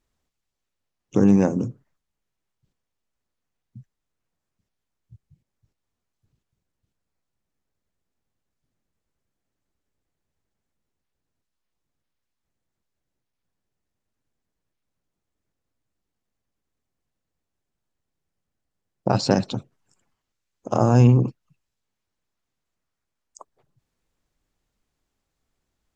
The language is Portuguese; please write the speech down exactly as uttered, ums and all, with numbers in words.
Tô ligado. Tá certo. Aí,